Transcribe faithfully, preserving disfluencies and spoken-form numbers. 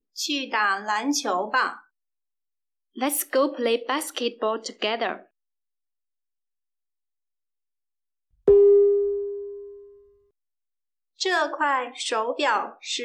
去打篮球吧。Let's go play basketball together. 这块手表是